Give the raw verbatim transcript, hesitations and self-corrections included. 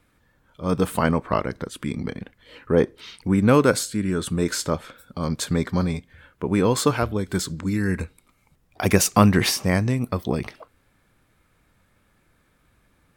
uh, the final product that's being made, right? We know that studios make stuff um, to make money, but we also have like this weird, I guess, understanding of like